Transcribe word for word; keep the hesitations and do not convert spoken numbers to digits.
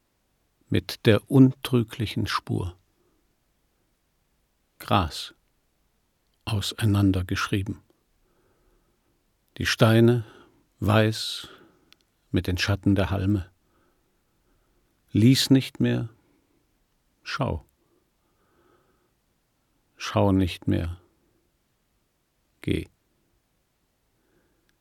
mit der untrüglichen Spur. Gras auseinandergeschrieben. Die Steine weiß mit den Schatten der Halme. Lies nicht mehr, schau. Schau nicht mehr, geh.